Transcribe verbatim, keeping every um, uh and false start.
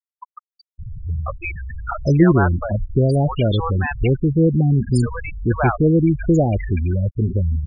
A leader in upscale athletics and sports resort management with facilities throughout the U S and Canada.